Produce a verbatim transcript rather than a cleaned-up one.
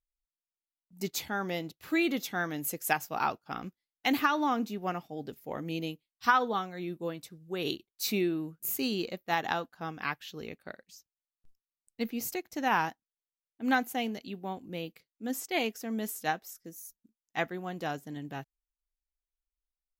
determined, predetermined successful outcome? And how long do you want to hold it for? Meaning, how long are you going to wait to see if that outcome actually occurs? If you stick to that, I'm not saying that you won't make mistakes or missteps, because everyone does in investing.